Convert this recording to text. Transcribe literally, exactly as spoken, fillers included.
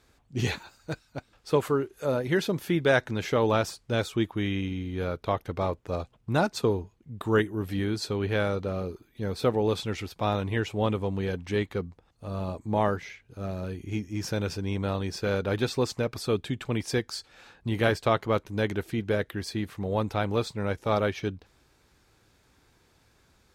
Yeah. So for uh, here's some feedback in the show. Last last week we uh, talked about the not so great reviews. So we had uh, you know several listeners respond, and here's one of them. We had Jacob uh, Marsh. Uh, he he sent us an email and he said, "I just listened to episode two twenty-six, and you guys talk about the negative feedback you received from a one-time listener, and I thought I should